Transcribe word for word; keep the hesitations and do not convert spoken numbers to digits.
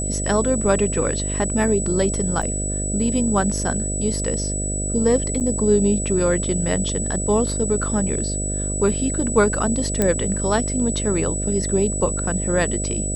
His elder brother George had married late in life, leaving one son, Eustace, who lived in the gloomy Georgian mansion at Bolsover Conyers, where he could work undisturbed in collecting material for his great book on heredity.